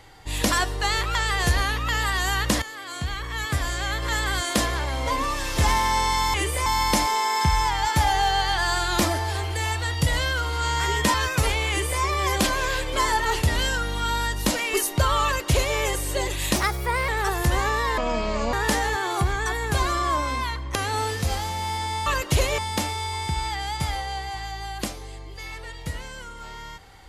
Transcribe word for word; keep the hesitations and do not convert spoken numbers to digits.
I found